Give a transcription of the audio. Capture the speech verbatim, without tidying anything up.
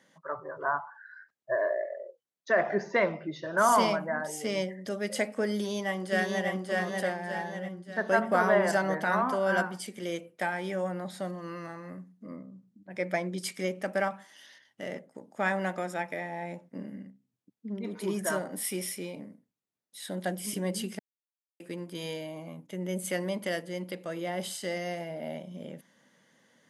proprio la... Eh, cioè più semplice, no? Sì, magari. Sì, dove c'è collina in genere, in genere, in genere, in genere. Poi qua verde, usano tanto no? la ah. bicicletta, io non sono una, una che va in bicicletta, però eh, qua è una cosa che mh, utilizzo, sì sì, ci sono tantissime mm-hmm. ciclette, quindi tendenzialmente la gente poi esce e